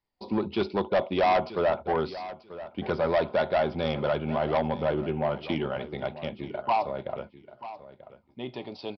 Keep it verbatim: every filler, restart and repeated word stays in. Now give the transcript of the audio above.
just looked up the odds for that horse because I like that guy's name, but I didn't. I almost I didn't want to cheat or anything. I can't do that, so I got it. Nate Dickinson.